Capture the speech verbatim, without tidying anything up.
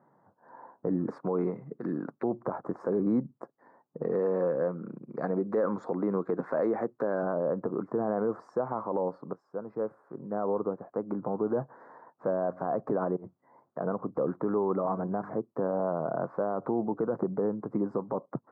اسمه ايه الطوب تحت السجاجيد، يعني بتضايق المصلين وكده. في اي حته انت قلت لها هنعمله في الساحه خلاص، بس انا شايف انها برضه هتحتاج الموضوع ده، ف- فهاكد عليه. يعني انا كنت قلت له لو عملناها في حته فيها طوب وكده تبقى انت تيجي تظبطها.